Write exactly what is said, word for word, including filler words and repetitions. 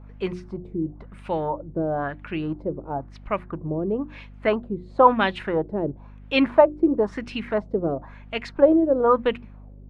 Institute for the Creative Arts. Prof, good morning. Thank you so much for your time. Infecting the City Festival. Explain it a little bit